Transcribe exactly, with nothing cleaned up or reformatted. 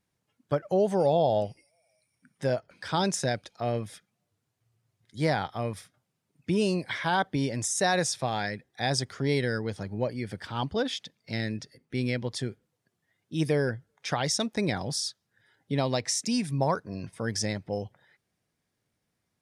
but overall, the concept of, yeah, of being happy and satisfied as a creator with like what you've accomplished and being able to either try something else, you know, like Steve Martin, for example,